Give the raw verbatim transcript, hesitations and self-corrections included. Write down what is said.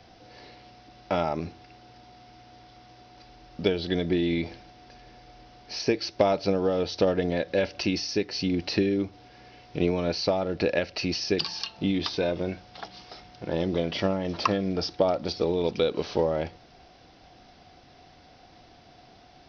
Um, there's going to be six spots in a row starting at F T six U two, and you want to solder to F T six U seven. And I am going to try and tin the spot just a little bit before I